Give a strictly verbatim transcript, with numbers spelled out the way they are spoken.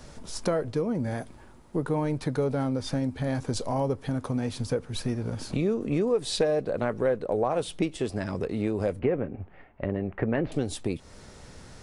start doing that, we're going to go down the same path as all the pinnacle nations that preceded us. You, you have said, and I've read a lot of speeches now that you have given, and in commencement speech,